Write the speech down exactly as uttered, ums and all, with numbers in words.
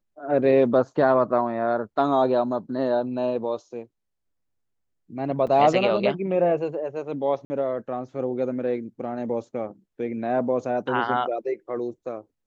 अरे बस क्या बताऊं यार, तंग आ गया मैं अपने यार नए बॉस से। मैंने बताया था ऐसा ना क्या हो तुम्हें गया? कि मेरा ऐसे ऐसे ऐसे बॉस मेरा ट्रांसफर हो गया था मेरा एक पुराने बॉस का। तो एक नया बॉस आया था जो हाँ कुछ हाँ। ज्यादा ही खड़ूस था।